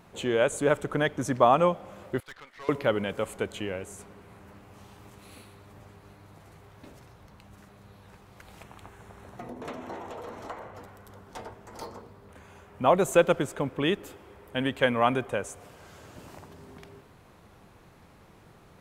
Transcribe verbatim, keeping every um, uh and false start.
G I S, we have to connect the Sibano with the control cabinet of that G I S. Now the setup is complete and we can run the test.